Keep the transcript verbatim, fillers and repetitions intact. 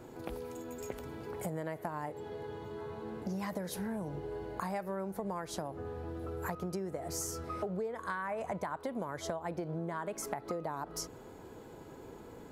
And then I thought, yeah, there's room. I have room for Marshall. I can do this. When I adopted Marshall, I did not expect to adopt